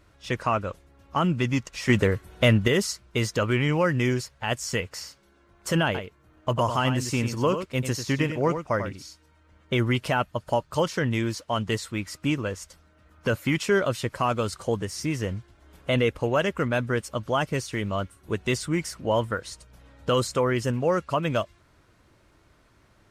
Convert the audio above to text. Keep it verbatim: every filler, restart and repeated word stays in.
Chicago. I'm Vidit Sridhar, and this is W N U R News at six. Tonight, a behind-the-scenes look into student org parties, a recap of pop culture news on this week's Speed List, the future of Chicago's coldest season, and a poetic remembrance of Black History Month with this week's Well Versed. Those stories and more coming up.